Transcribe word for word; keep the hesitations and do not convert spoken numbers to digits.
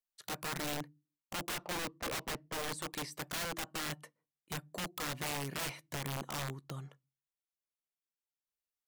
Skatariin, kuka kulutti opettajan sukista kantapäät ja kuka vei rehtorin auton.